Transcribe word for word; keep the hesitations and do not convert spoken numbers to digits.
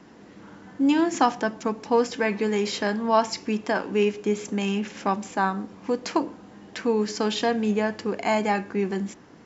News of the proposed regulation was greeted with dismay from some, who took to social media to air their grievances.